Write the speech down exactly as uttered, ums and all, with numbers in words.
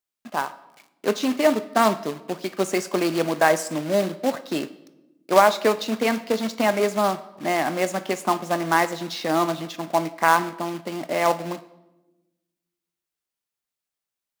Tá. Eu te entendo tanto por que que você escolheria mudar isso no mundo, por quê? Eu acho que eu te entendo porque a gente tem a mesma, né, a mesma questão com os animais, a gente ama, a gente não come carne, então tem, é algo muito